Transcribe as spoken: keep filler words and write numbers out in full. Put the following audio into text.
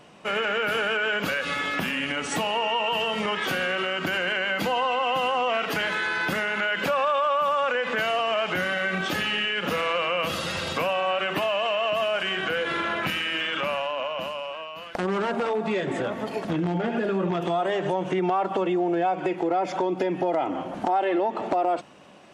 Din somnul cel de moarte în care te adânciră barbarii de tirani. Onorată audiență, în momentele următoare vom fi martorii unui act de curaj contemporan. Are loc paraș